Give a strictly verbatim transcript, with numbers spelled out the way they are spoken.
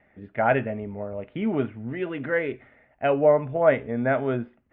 just got it anymore. Like, he was really great at one point, and that was